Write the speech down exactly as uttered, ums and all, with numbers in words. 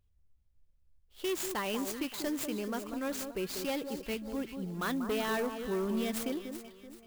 সেই science fiction চিনেমাখনৰ special ইফেক্টবোৰ ইমান বেয়া আৰু পুৰণি আছিল।